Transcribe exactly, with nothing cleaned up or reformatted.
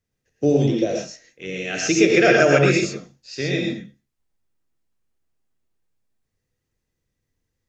públicas. Eh, así que creo que está buenísimo. Sí.